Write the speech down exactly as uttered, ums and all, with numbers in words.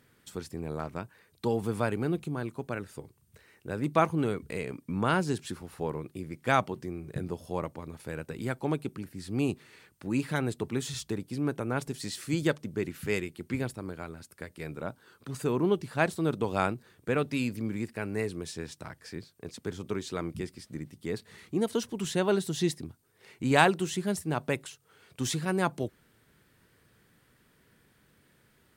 φορές στην Ελλάδα, το βεβαρημένο κεμαλικό παρελθόν. Δηλαδή υπάρχουν ε, μάζες ψηφοφόρων, ειδικά από την ενδοχώρα που αναφέρατε, ή ακόμα και πληθυσμοί που είχαν στο πλαίσιο εσωτερικής μετανάστευσης φύγει από την περιφέρεια και πήγαν στα μεγάλα αστικά κέντρα, που θεωρούν ότι χάρη στον Ερντογάν, πέρα ότι δημιουργήθηκαν νέες μεσαίες τάξεις, έτσι, περισσότερο ισλαμικές και συντηρητικές, είναι αυτός που τους έβαλε στο σύστημα. Οι άλλοι τους είχαν στην απέξω. Τους είχαν από